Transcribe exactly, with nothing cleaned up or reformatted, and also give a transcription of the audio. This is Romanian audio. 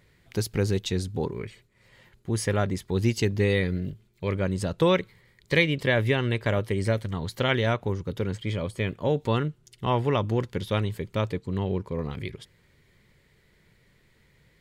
optsprezece zboruri puse la dispoziție de organizatori. Trei dintre avioanele care au aterizat în Australia cu jucători înscriși la Australian Open au avut la bord persoane infectate cu noul coronavirus.